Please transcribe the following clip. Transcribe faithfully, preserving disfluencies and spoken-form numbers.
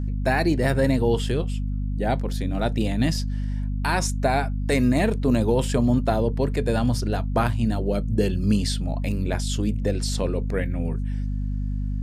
ideas de negocios, ya por si no la tienes, hasta tener tu negocio montado, porque te damos la página web del mismo en la suite del Solopreneur.